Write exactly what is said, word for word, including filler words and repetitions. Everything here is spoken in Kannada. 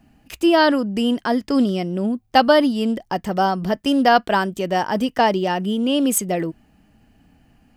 ಇಖ್ತಿಯಾರುದ್ದೀನ್ ಅಲ್ತೂನಿಯನ್ನು ತಬರ್ ಯಿಂದ್ ಅಥವಾ ಭತಿಂದಾ ಪ್ರಾಂತ್ಯದ ಅಧಿಕಾರಿಯಾಗಿ ನೇಮಿಸಿದಳು.